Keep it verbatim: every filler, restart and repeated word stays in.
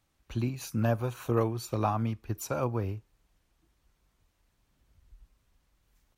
Please never throw salami pizza away.